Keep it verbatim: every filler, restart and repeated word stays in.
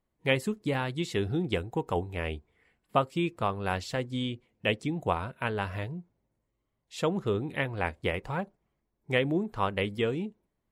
Ngài xuất gia dưới sự hướng dẫn của cậu Ngài, và khi còn là sa di đã chứng quả A-la-hán. Sống hưởng an lạc giải thoát, Ngài muốn thọ đại giới,